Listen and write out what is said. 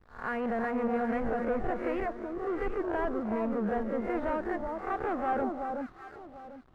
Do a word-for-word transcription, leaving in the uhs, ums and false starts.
Ainda na reunião nesta terça-feira, os deputados membros da C C J aprovaram